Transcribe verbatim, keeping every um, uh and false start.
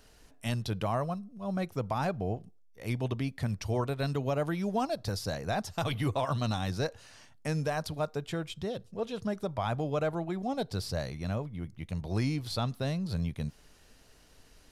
And to Darwin, well, make the Bible able to be contorted into whatever you want it to say. That's how you harmonize it. And that's what the church did. We'll just make the Bible whatever we want it to say. You know, you, you can believe some things and you can